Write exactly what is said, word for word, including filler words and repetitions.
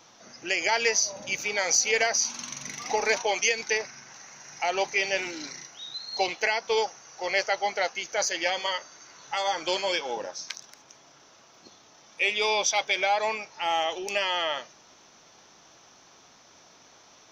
legales y financieras correspondientes a lo que en el contrato con esta contratista se llama abandono de obras. Ellos apelaron a una